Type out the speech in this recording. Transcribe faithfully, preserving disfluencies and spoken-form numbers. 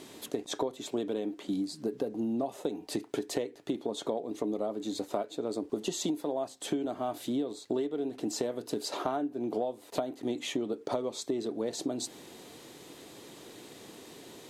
the Scottish Labour M Ps that did nothing to protect the people of Scotland from the ravages of Thatcherism. We've just seen for the last two and a half years Labour and the Conservatives hand in glove trying to make sure that power stays at Westminster.